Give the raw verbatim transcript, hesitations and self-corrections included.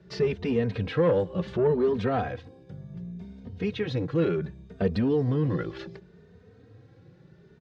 Safety and control of four-wheel drive. Features include a dual moonroof,